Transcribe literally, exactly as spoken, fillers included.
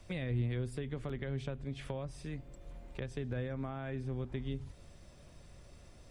R. Eu sei que eu falei que ia rushar Trint Force, que essa ideia, mas eu vou ter que